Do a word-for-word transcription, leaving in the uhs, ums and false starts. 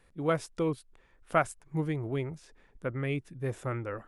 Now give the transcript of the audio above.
It was those fast-moving wings that made the thunder.